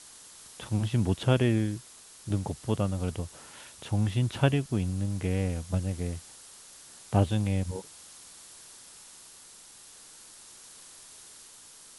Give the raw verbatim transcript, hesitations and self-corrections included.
정신 못 차리는 것보다는 그래도 정신 차리고 있는 게 만약에 나중에 뭐